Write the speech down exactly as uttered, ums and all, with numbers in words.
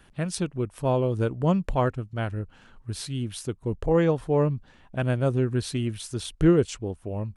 Hence it would follow that one part of matter receives the corporeal form and another receives the spiritual form,